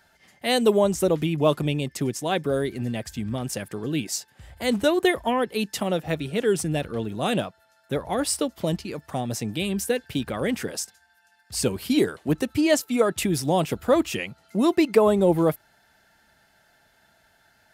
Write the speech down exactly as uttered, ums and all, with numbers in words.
and the ones that'll be welcoming it to its library in the next few months after release. And though there aren't a ton of heavy hitters in that early lineup, there are still plenty of promising games that pique our interest. So here, with the P S V R two's launch approaching, we'll be going over a